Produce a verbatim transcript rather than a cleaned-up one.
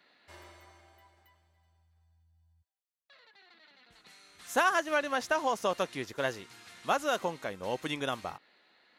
さあ始まりました放送特急ジコラジ。まずは今回のオープニングナンバー、